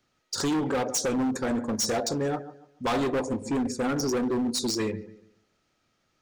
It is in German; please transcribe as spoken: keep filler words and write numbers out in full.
Trio gab zwar nun keine Konzerte mehr, war jedoch in vielen Fernsehsendungen zu sehen.